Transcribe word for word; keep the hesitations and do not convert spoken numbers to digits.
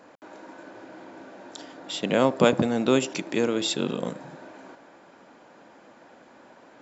сериал папины дочки первый сезон